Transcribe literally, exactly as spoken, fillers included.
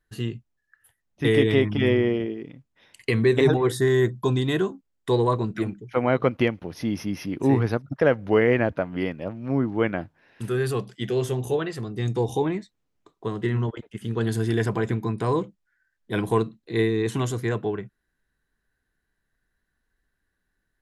Sí. Sí, que, que, Em, que en vez es de al- moverse con dinero, todo va con tiempo. se mueve con tiempo. Sí, sí, sí. Uf, Sí. esa película es buena también, es muy buena. Entonces eso, y todos son jóvenes, se mantienen todos jóvenes. Cuando tienen unos veinticinco años así les aparece un contador y a lo mejor eh, es una sociedad pobre.